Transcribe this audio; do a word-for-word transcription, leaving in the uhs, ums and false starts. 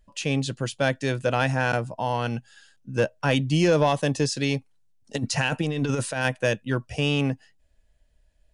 changed the perspective that I have on the idea of authenticity and tapping into the fact that your pain